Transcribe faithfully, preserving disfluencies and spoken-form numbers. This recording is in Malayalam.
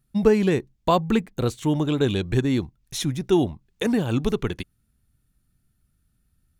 മുംബൈയിലെ പബ്ലിക് റെസ്റ്റ്റൂമുകളുടെ ലഭ്യതയും ശുചിത്വവും എന്നെ അത്ഭുതപ്പെടുത്തി.